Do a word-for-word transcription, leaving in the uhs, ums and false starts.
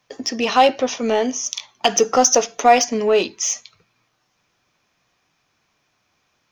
to be high performance at the cost of price and weight.